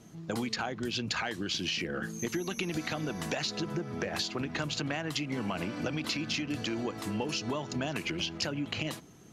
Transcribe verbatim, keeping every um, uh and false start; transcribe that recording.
that we tigers and tigresses share. If you're looking to become the best of the best when it comes to managing your money, let me teach you to do what most wealth managers tell you can't